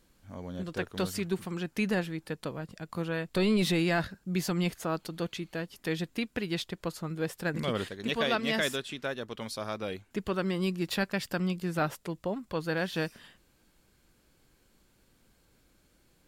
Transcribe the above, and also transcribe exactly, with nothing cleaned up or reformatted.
Alebo no tak to možno... si dúfam, že ty dáš vytetovať. Akože to nie je, že ja by som nechcela to dočítať. To je, že ty prídeš tie posledné dve strany. Dobre, tak nechaj, mňa... nechaj dočítať a potom sa hádaj. Ty podľa mňa niekde čakáš tam niekde za stĺpom, pozeráš, že